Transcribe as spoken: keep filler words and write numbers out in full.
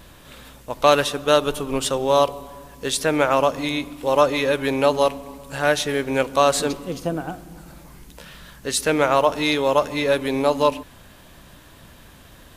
وقال شبابة بن سوار: اجتمع رأيي ورأي أبي النضر هاشم بن القاسم اجتمع اجتمع رأيي ورأي أبي النضر